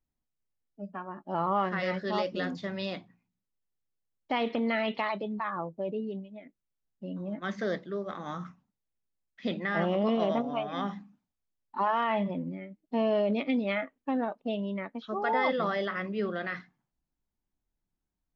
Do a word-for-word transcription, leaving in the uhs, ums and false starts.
ไม่ทราบว่าอ๋อใครนาคือเล็กชอบเพลงรัชเมศใจเป็นนายกายเป็นบ่าวเคยได้ยินไหมเนี่ยเพลงอ๋อเนี้ยมาเสิร์ชรูปอ๋อเห็นหน้าเออเขาก็อ๋อต้องไปนะอ่าเห็นนะเออเนี่ยอันเนี้ยก็เราเพลงนี้นะก็ชอเขาก็ได้บเหมือนกันร้อยล้านวิวแล้วนะ